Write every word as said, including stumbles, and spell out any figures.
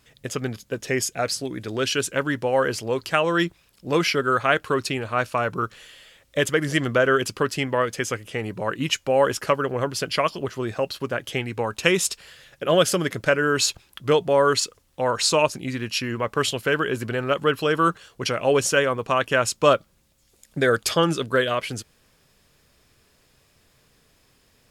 and something that tastes absolutely delicious. Every bar is low calorie, low sugar, high protein, and high fiber. And to make things even better, it's a protein bar that tastes like a candy bar. Each bar is covered in one hundred percent chocolate, which really helps with that candy bar taste. And unlike some of the competitors, Built Bars are soft and easy to chew. My personal favorite is the banana nut bread flavor, which I always say on the podcast, but there are tons of great options.